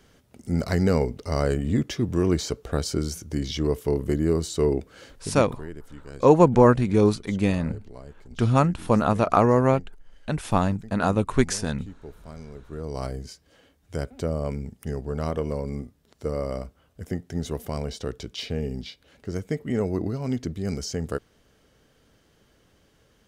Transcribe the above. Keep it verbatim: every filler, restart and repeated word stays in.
I know uh, YouTube really suppresses these U F O videos, so so overboard he goes again to hunt for another Ararat and find another quicksand. People finally realize that um, you know, we're not alone. The I think things will finally start to change, because I think, you know, we, we all need to be on the same.